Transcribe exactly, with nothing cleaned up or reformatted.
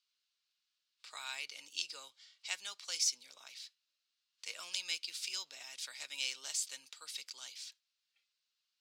Pride and ego have no place in your life. They only make you feel bad for having a less than perfect life.